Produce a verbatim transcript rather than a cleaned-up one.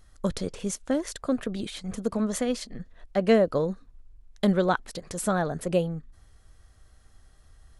uttered his first contribution to the conversation, a gurgle, and relapsed into silence again.